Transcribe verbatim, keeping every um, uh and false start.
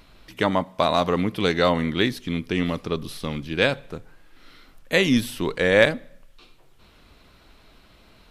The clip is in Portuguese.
que é uma palavra muito legal em inglês, que não tem uma tradução direta, é isso, é